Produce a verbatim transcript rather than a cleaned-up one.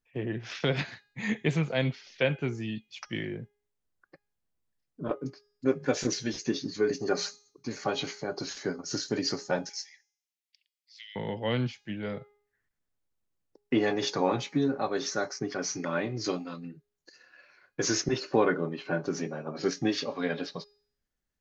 Hilfe. Ist es ein Fantasy-Spiel? Ja, d- Das ist wichtig. Ich will dich nicht auf die falsche Fährte führen. Das ist wirklich so Fantasy. So Rollenspiele. Eher nicht Rollenspiel, aber ich sag's nicht als Nein, sondern es ist nicht vordergründig Fantasy, nein, aber es ist nicht auf Realismus.